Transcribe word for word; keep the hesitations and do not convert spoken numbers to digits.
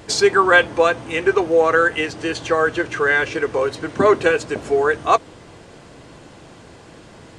Cigarette butt into the water is discharge of trash, and a boat's been protested for it. Up